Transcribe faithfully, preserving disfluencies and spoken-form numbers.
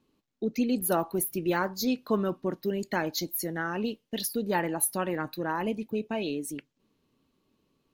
Utilizzò questi viaggi come opportunità eccezionali per studiare la storia naturale di quei paesi.